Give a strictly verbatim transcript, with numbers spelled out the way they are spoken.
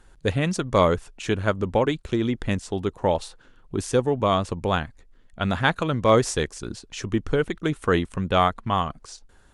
The hands of both should have the body clearly penciled across with several bars of black, and the hackle in both sexes should be perfectly free from dark marks.